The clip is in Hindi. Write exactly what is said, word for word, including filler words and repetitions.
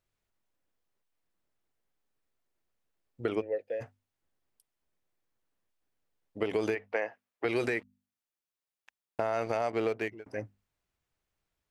बिल्कुल बढ़ते हैं। बिल्कुल देखते हैं। बिल्कुल देख हाँ, हाँ, बिल्कुल देख लेते हैं।